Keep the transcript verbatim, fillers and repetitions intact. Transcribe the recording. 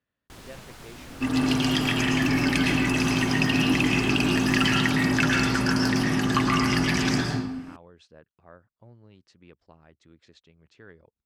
Powers that are only to be applied to existing material.